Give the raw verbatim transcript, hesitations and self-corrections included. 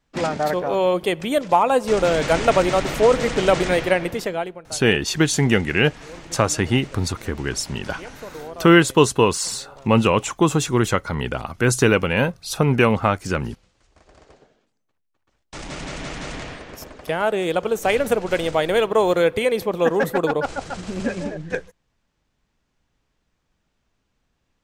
제십일 승 경기를 자세히 분석해 보겠습니다. 토요일 스포츠 플러스 먼저 축구 소식으로 시작합니다. 베스트 십일의 손병하 기자입니다. யாரு எல்லா சைலன்சர் போட்டுறீங்கப்பா இனிமேல் ப்ரோ ஒரு டிஎன் ஸ்போர்ட்ஸ்ல ரூல்ஸ் போடு ப்ரோ